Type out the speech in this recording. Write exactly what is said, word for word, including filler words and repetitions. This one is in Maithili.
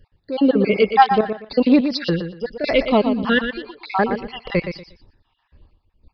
केंद्र में एकटा चिन्हित छल जतय एखन भारतीय स्थान स्थित अछि।